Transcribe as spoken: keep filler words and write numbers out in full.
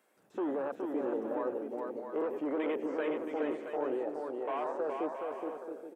So you're going to have to feed it more if you're going to get the same place for this process.